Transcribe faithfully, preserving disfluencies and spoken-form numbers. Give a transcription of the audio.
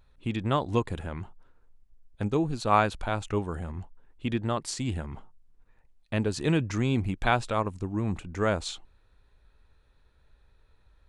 He did not look at him, and though his eyes passed over him, he did not see him, and as in a dream he passed out of the room to dress.